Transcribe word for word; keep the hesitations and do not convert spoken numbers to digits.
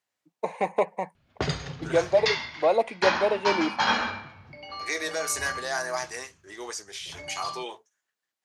الجمبري بقول لك الجمبري غلي. غير ايه بقى؟ بس نعمل ايه يعني؟ واحد ايه بيجوا بس مش مش على طول.